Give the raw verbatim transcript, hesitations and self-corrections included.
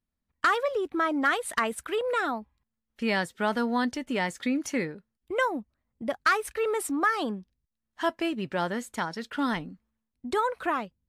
I will eat my nice ice cream now. Pia's brother wanted the ice cream too. No, the ice cream is mine. Her baby brother started crying. Don't cry.